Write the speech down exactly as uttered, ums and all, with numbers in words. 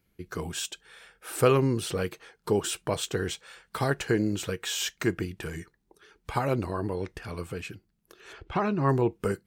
Ghost, films like Ghostbusters, cartoons like Scooby-Doo, paranormal television, paranormal books